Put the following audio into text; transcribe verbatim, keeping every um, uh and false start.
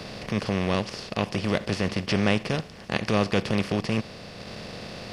Commonwealth after he represented Jamaica at Glasgow twenty fourteen.